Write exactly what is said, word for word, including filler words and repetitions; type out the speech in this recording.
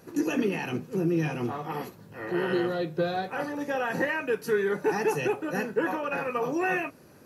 Let me at him. Let me at him. Uh, we'll be right back. I really gotta hand it to you. That's it. That, You're going out on a limb.